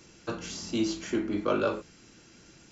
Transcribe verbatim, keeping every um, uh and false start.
overseas trip with your loved